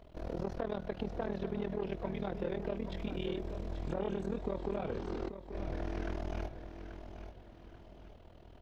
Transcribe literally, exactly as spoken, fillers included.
zostawiam w takim stanie, żeby nie było, że kombinacja, rękawiczki i założę zwykłe okulary.